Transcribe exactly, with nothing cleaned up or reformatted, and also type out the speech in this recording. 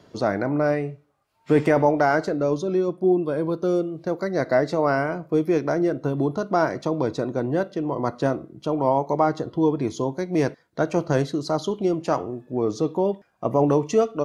giải năm nay. Về kèo bóng đá trận đấu giữa Liverpool và Everton theo các nhà cái châu Á, với việc đã nhận tới bốn thất bại trong bảy trận gần nhất trên mọi mặt trận, trong đó có ba trận thua với tỷ số cách biệt, đã cho thấy sự sa sút nghiêm trọng của Jacob ở vòng đấu trước. Đó